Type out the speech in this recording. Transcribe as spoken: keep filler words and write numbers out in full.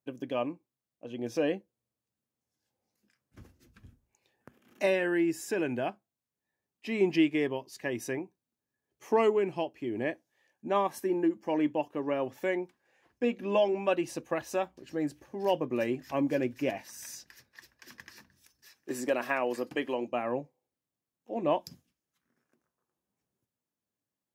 of the gun, as you can see. Aries cylinder, G and G gearbox casing, Pro-Win hop unit, nasty Newt-Prolly Bocker rail thing, big long muddy suppressor, which means probably, I'm going to guess, this is going to house a big long barrel, or not.